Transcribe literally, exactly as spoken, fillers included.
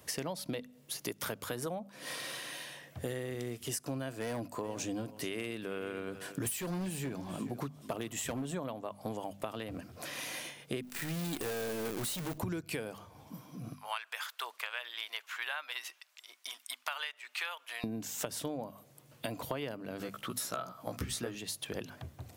excellence, mais c'était très présent. Et qu'est-ce qu'on avait encore? J'ai noté le, le sur-mesure. On a beaucoup parlé du sur-mesure, là on va, on va en reparler même. Et puis euh, aussi beaucoup le cœur. Bon, Alberto Cavalli n'est plus là, mais il, il parlait du cœur d'une façon incroyable, avec tout ça, en plus la gestuelle.